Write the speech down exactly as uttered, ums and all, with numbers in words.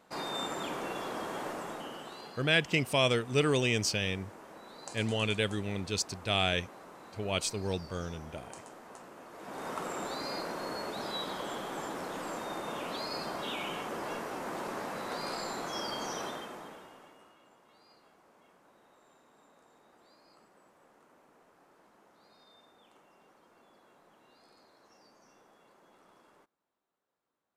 Her Mad King father, literally insane, and wanted everyone just to die, to watch the world burn and die.